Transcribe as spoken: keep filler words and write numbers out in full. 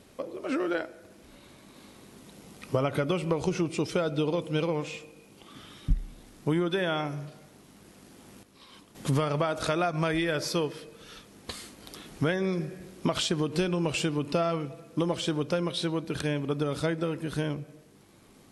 זה מה שהוא יודע. אבל הקדוש ברוך הוא שהוא צופה הדורות מראש, הוא יודע כבר בהתחלה מה יהיה הסוף. ואין מחשבותינו מחשבותיו, לא מחשבותיי מחשבותיכם, ולא דרכי דרככם.